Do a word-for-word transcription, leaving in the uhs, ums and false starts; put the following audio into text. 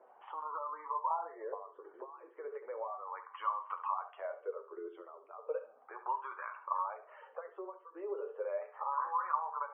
As soon as I leave up out of here. Awesome. Well, it's going to take me a while to like jump the podcast and our producer and all that, but it, we'll do that, all right? Thanks so much for being with us today. All right.